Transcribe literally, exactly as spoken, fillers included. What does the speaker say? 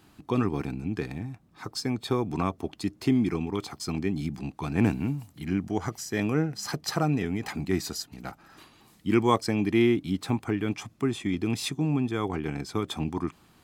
문건을 벌였는데 학생처 문화복지팀 이름으로 작성된 이 문건에는 일부 학생을 사찰한 내용이 담겨 있었습니다. 일부 학생들이 이천팔 년 촛불 시위 등 시국 문제와 관련해서 정부를